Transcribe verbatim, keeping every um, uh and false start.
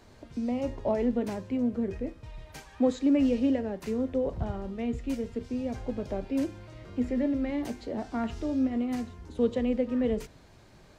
मैं एक ऑयल बनाती हूँ घर पे, मोस्टली मैं यही लगाती हूँ, तो आ, मैं इसकी रेसिपी आपको बताती हूँ। इसी दिन मैं अच्छा आज तो मैंने आज सोचा नहीं था कि मैं रेसिपी